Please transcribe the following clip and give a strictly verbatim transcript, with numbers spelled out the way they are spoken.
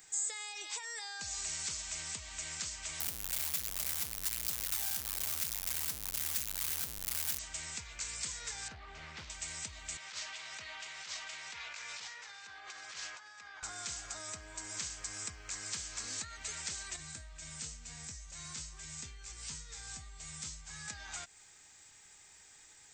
Say hello.